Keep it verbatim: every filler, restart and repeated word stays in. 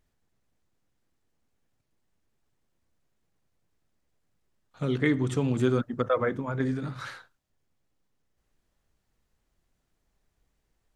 हल्का ही पूछो, मुझे तो नहीं पता भाई तुम्हारे जितना।